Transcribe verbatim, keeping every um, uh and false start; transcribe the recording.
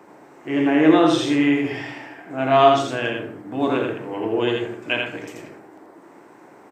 i nailazi na razne bure, oluje, prepreke.